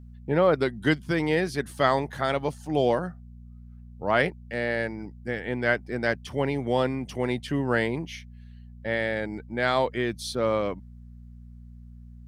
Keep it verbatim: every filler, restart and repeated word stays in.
You know, the good thing is it found kind of a floor, right? And in that in that twenty-one, twenty-two range. And now it's uh